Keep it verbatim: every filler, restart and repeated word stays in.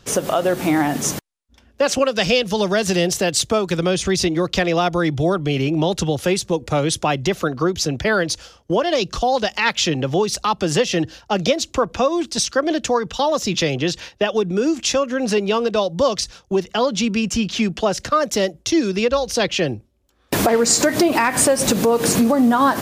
of other parents. That's one of the handful of residents that spoke at the most recent York County Library Board meeting. Multiple Facebook posts by different groups and parents wanted a call to action to voice opposition against proposed discriminatory policy changes that would move children's and young adult books with L G B T Q plus content to the adult section. By restricting access to books, you are not